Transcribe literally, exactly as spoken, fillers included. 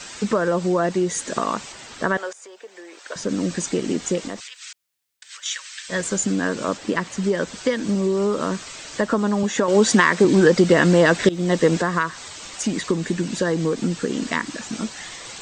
boller hurtigst, og der var noget sækkeløb og sådan nogle forskellige ting, og det var sjovt. Altså sådan at, at blive aktiveret på den måde, og der kommer nogle sjove snakke ud af det der med at grine af dem, der har ti skumfiduser i munden på en gang og sådan noget.